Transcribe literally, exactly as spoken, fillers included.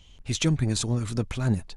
He's jumping us all over the planet.